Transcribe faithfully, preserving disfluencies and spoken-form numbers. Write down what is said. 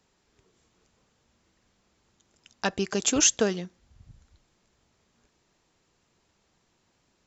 а пикачу что ли